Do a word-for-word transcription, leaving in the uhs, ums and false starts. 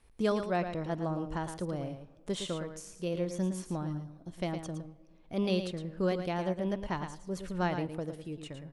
The old rector had long passed away, the shorts, gaiters, and smile, a phantom, and nature, who had gathered in the past, was providing for the future.